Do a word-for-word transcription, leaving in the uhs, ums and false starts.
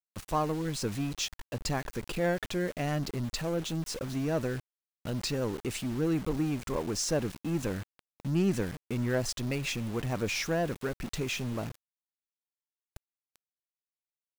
The followers of each attack the character and intelligence of the other until, if you really believed what was said of either, neither, in your estimation, would have a shred of reputation left.